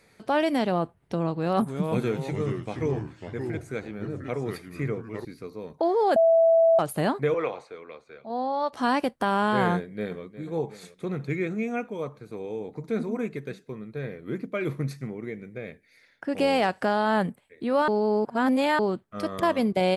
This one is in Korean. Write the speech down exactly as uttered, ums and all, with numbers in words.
빨리 내려왔더라고요. 맞아요. 어, 지금 맞아요. 바로 지금 넷플릭스 가시면은 바로 오티티로 볼 수 있어서. 오, 왔어요? 네, 올라왔어요. 올라왔어요. 어, 봐야겠다. 네, 네, 막 이거 저는 되게 흥행할 것 같아서 극장에서 오래 있겠다 싶었는데 왜 이렇게 빨리 오는지는 모르겠는데. 그게 어, 약간 유아하고 투탑인데